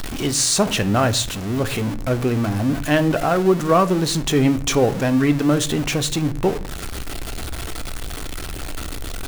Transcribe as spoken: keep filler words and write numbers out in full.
is such a nice-looking, ugly man, and I would rather listen to him talk than read the most interesting book.